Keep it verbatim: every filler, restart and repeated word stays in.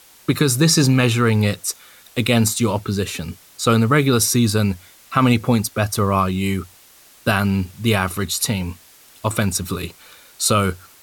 because this is measuring it against your opposition. So in the regular season, how many points better are you than the average team offensively? So